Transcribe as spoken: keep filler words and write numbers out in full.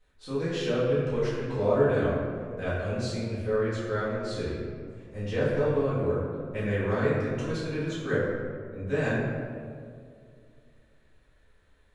So they shoved and pushed and clawed her down, that unseen nefarious crowd in the city, and Jeff held onto her, and they writhed and twisted at his grip, and then,